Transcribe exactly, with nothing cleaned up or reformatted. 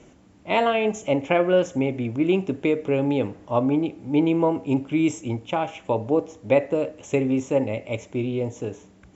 Airlines and travellers may be willing to pay premium or mini minimum increase in charge for both better service and experiences